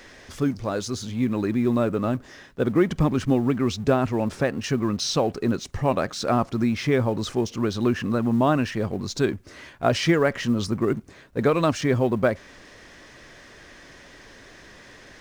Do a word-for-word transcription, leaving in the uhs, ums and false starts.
Food players, this is Unilever, you'll know the name. They've agreed to publish more rigorous data on fat and sugar and salt in its products after the shareholders forced a resolution. They were minor shareholders too. Uh, Share Action is the group. They got enough shareholder back